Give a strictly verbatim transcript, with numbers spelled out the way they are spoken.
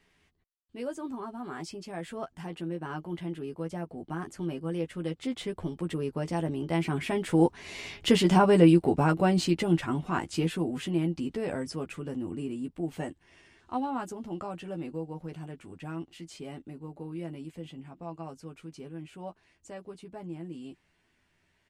美国总统奥巴马星期二说，他准备把共产主义国家古巴从美国列出的支持恐怖主义国家的名单上删除，这是他为了与古巴关系正常化、结束五十年敌对而做出了努力的一部分。奥巴马总统告知了美国国会他的主张。之前，美国国务院的一份审查报告作出结论说，在过去半年里，